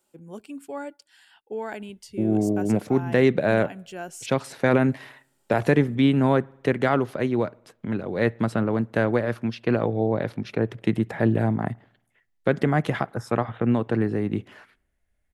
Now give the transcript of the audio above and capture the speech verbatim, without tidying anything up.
I'm looking for it, or I need to ومفروض ده specify, you know, يبقى I'm just شخص فعلا تعترف بيه ان هو ترجع له في اي وقت من الاوقات، مثلا لو انت واقع في مشكلة او هو واقع في مشكلة تبتدي تحلها معاه. فانت معاكي حق الصراحة في النقطة اللي زي دي.